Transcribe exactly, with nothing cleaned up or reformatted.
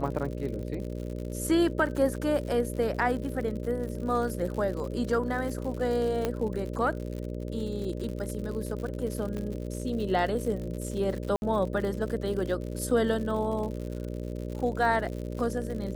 más tranquilo, ¿sí? Sí, porque es que este hay diferentes modos de juego y yo una vez jugué jugué C O D y, y pues sí me gustó porque son similares en cierto modo, pero es lo que te digo, yo suelo no jugar cosas en el